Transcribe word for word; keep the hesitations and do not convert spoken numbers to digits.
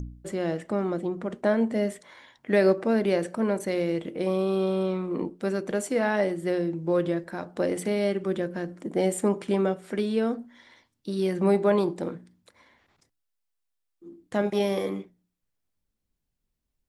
ciudades como más importantes. Luego podrías conocer em, pues otras ciudades de Boyacá. Puede ser, Boyacá es un clima frío y es muy bonito. También.